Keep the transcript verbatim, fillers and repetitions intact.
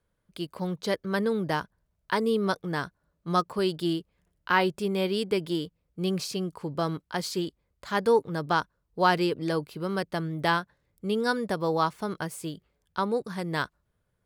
ꯒꯤ ꯈꯣꯡꯆꯠ ꯃꯅꯨꯡꯗ ꯑꯅꯤꯃꯛꯅ ꯃꯈꯣꯏꯒꯤ ꯑꯥꯏꯇꯤꯅꯦꯔꯤꯗꯒꯤ ꯅꯤꯡꯁꯤꯡ ꯈꯨꯕꯝ ꯑꯁꯤ ꯊꯥꯗꯣꯛꯅꯕ ꯋꯥꯔꯦꯞ ꯂꯧꯈꯤꯕ ꯃꯇꯝꯗ ꯅꯤꯉꯝꯗꯕ ꯋꯥꯐꯝ ꯑꯁꯤ ꯑꯃꯨꯛ ꯍꯟꯅ